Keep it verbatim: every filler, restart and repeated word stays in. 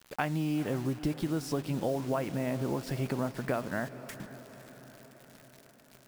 I need a ridiculous looking old white man who looks like he could run for governor.